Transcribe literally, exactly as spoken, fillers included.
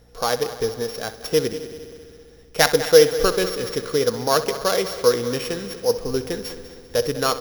private business activity. Cap and trade's purpose is to create a market price for emissions or pollutants that did not